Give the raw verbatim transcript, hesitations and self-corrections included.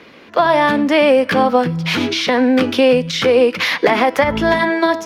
Ajándéka vagy, semmi kétség, lehetetlen nagy